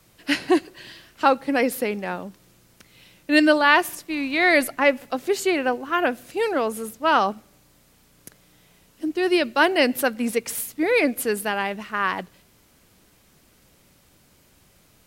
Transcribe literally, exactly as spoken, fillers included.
How can I say no? And in the last few years, I've officiated a lot of funerals as well. And through the abundance of these experiences that I've had,